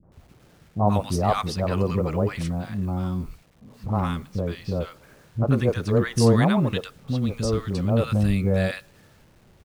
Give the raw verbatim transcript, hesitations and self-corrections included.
almost the opposite, got a little bit away from that in my own time and space. So I think that's a great story, and I wanted to swing this over to another thing that